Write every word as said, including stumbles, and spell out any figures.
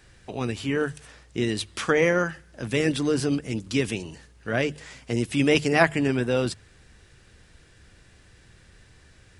I want to hear is prayer, evangelism, and giving, right? And if you make an acronym of those,